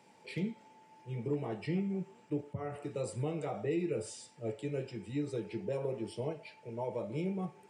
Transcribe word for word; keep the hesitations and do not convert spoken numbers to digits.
Tim, em Brumadinho, do Parque das Mangabeiras, aqui na divisa de Belo Horizonte com Nova Lima,